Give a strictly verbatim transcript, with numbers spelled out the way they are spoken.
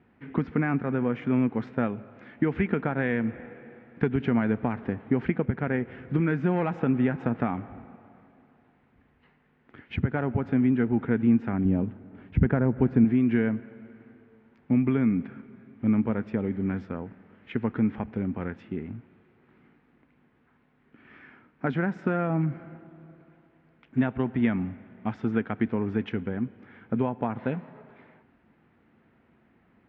Cum spunea într-adevăr și domnul Costel, e o frică care te duce mai departe. E o frică pe care Dumnezeu o lasă în viața ta și pe care o poți învinge cu credința în El și pe care o poți învinge umblând în împărăția lui Dumnezeu și făcând faptele împărăției. Aș vrea să ne apropiem astăzi de capitolul zece b, a doua parte,